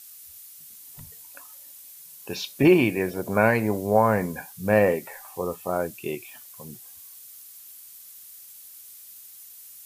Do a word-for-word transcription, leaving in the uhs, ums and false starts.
The speed is at ninety-one meg for the five gig. From